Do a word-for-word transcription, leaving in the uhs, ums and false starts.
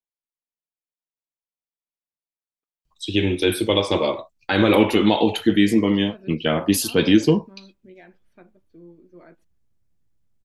Zu jedem selbst überlassen, aber einmal Auto, immer Auto gewesen bei mir. Also Und ich ja, wie ist es bei dir so? erstmal mega interessant, was du so als